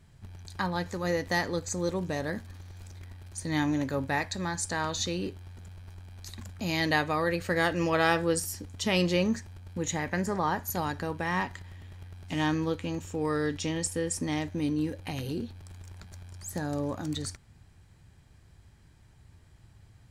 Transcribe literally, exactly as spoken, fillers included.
I like the way that that looks a little better. So now I'm going to go back to my style sheet, and I've already forgotten what I was changing, which happens a lot. So I go back and I'm looking for Genesis Nav Menu A. So I'm just